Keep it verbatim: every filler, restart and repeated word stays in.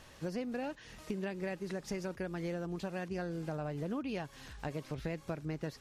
desembre tindran gratis l'accés al Cremallera de Montserrat i al de la Vall de Núria. Aquest forfet permet